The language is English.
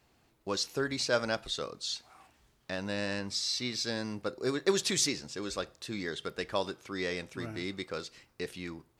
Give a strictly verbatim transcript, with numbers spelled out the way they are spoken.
was thirty-seven episodes. And then season, but it was, it was two seasons. It was like two years, but they called it three A and three B right. because if you